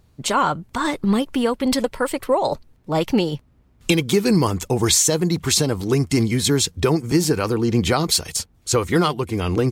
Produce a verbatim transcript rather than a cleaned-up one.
job, but might be open to the perfect role, like me. In a given month, over seventy percent of LinkedIn users don't visit other leading job sites. So if you're not looking on LinkedIn,